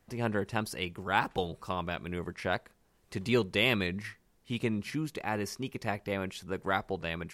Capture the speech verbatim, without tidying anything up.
Bounty Hunter attempts a grapple combat maneuver check. To deal damage, he can choose to add his sneak attack damage to the grapple damage